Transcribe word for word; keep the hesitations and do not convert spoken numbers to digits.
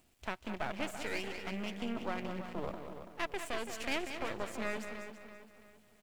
talking about history and making running cool. Episodes transport listeners